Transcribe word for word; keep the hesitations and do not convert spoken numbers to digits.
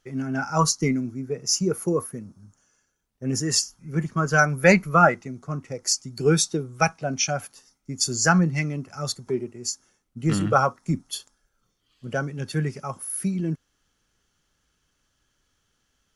in einer Ausdehnung, wie wir es hier vorfinden. Denn es ist, würde ich mal sagen, weltweit im Kontext die größte Wattlandschaft, die zusammenhängend ausgebildet ist, die es mhm. überhaupt gibt. Und damit natürlich auch vielen